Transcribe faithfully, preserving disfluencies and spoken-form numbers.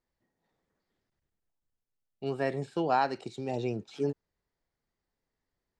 Um zero ensoado, que time argentino.